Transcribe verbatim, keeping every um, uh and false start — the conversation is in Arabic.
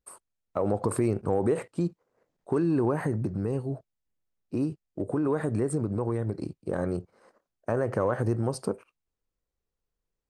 او موقفين هو بيحكي كل واحد بدماغه ايه، وكل واحد لازم بدماغه يعمل ايه. يعني انا كواحد هيد ماستر